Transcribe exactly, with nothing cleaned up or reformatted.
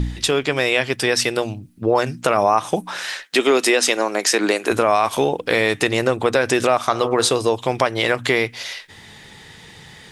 El hecho de que me digas que estoy haciendo un buen trabajo, yo creo que estoy haciendo un excelente trabajo, eh, teniendo en cuenta que estoy trabajando por esos dos compañeros que